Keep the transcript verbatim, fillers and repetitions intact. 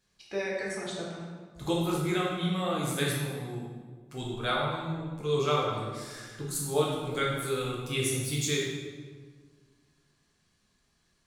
Те, къде са нещата? Доколкото разбирам, има известно подобряване, но продължава. Тук се говори конкретно за Ти Ес Ем Си, че